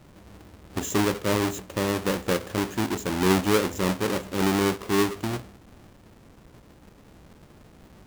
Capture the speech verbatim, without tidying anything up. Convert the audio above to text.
Do Singaporeans care that their country is a major example of animal cruelty?